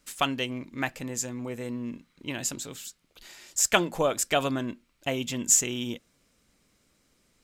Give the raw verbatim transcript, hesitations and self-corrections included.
funding mechanism within, you know, some sort of skunkworks government agency.